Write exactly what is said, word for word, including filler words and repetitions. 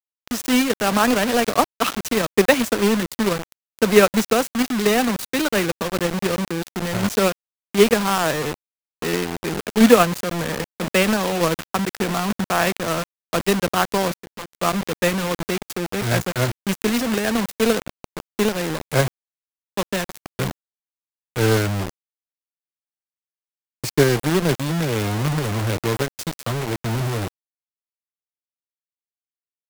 Jeg vil sige, at der er mange, der heller ikke er opdraget til at bevæge sig ude i naturen. Så vi, har, vi skal også ligesom lære nogle spilleregler for, hvordan vi omgås hinanden, så vi ikke har øh, øh, rytteren, som, øh, som baner over ham, der kører mountainbike, og, og den, der bare går til en svamme, der baner over det begge to. Ikke? Ja, altså, ja. Vi skal ligesom lære nogle spilleregler, spilleregler ja. for hver ja. øhm. Vi skal videre med dine nyheder nu her. Du har valgt ti sammenlæggende nyheder.